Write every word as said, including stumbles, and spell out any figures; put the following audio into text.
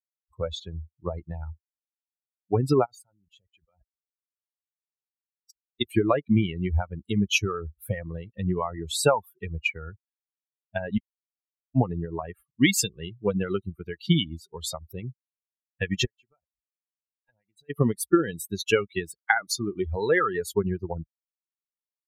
question right now. When's the last time you checked your butt? If you're like me and you have an immature family and you are yourself immature, uh, you have someone in your life recently when they're looking for their keys or something, have you checked your butt? And I can say from experience, this joke is absolutely hilarious when you're the one.